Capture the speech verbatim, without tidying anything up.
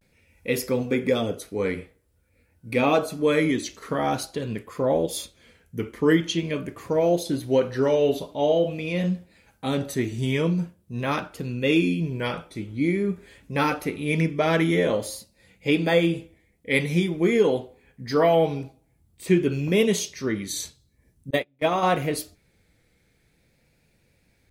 It's going to be God's way. God's way is Christ and the cross. The preaching of the cross is what draws all men unto Him, not to me, not to you, not to anybody else. He may and He will draw them to the ministries that God has